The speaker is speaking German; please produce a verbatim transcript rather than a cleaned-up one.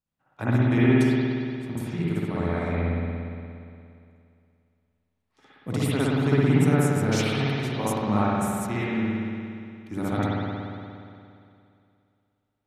an dem Bild von Fegefeuer hängen. Und ich versuche jenseits dieser schrecklich ausgemalten Szenen, dieser Fantasie,